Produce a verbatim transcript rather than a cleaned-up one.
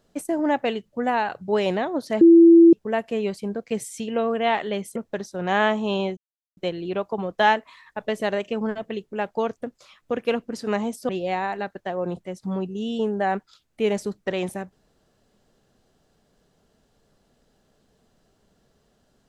Esa es una película buena, o sea, es una película que yo siento que sí logra leer los personajes del libro como tal, a pesar de que es una película corta, porque los personajes son, ella, la protagonista es muy linda, tiene sus trenzas